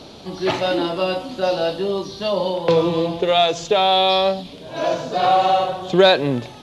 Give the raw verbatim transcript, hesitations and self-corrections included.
Thrust, threatened.